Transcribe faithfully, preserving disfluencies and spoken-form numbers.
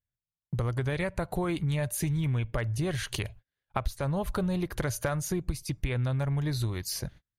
Благодаря такой неоценимой поддержке обстановка на электростанции постепенно нормализуется.